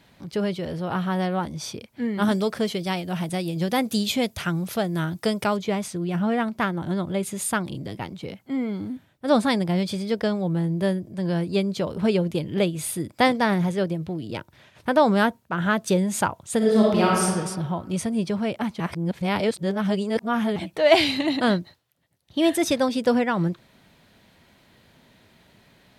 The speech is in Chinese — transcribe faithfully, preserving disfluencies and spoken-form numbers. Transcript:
就会觉得说啊他在乱写、嗯、然后很多科学家也都还在研究，但的确糖分啊跟高 G I 食物一样，它会让大脑有那种类似上瘾的感觉。嗯，那这种上瘾的感觉其实就跟我们的那个烟酒会有点类似，但是当然还是有点不一样。那当我们要把它减少甚至说不要吃的时候，你身体就会啊觉得很肥啊，有的那很对，嗯，因为这些东西都会让我们